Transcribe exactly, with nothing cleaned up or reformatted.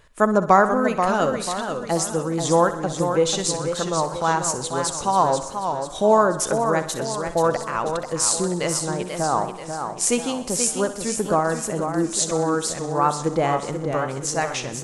From the Barbary Coast, as the resort of the vicious and criminal classes was called, hordes of wretches poured out as soon as night fell, seeking to slip through the guards and loot stores and rob the dead in the burning section.